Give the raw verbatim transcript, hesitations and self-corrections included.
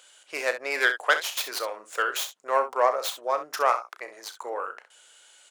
He had neither quenched his own thirst, nor brought us one drop in his gourd.